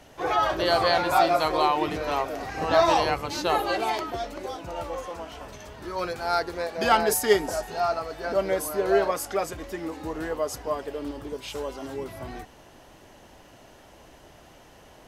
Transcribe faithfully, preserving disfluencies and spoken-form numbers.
They are behind the scenes and go and hold it off. You know that video you have a shot. Behind the scenes. You don't know it's the Ravers Classic, the thing look good, Ravers Park, you don't know big up showers and the whole family.